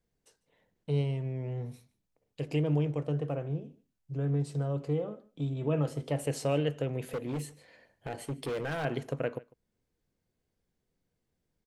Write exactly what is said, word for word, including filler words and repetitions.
Em, el clima es muy importante para mí, lo he mencionado creo, y bueno, si es que hace sol estoy muy feliz, así que nada, listo para comer.